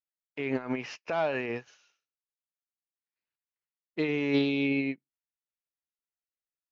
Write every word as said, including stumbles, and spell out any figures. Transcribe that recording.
En amistades. Eh,